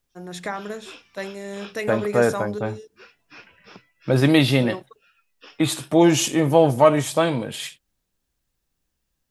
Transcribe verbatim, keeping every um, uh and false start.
nas câmaras, tem, eh, tem a Tem que ter, obrigação tem que de, ter. Mas de imagina, não. isto depois envolve vários temas.